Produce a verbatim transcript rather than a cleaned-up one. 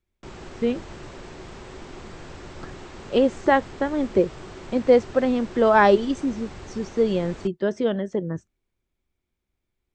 ¿sí? Exactamente. Entonces, por ejemplo, ahí sí su- sucedían situaciones en las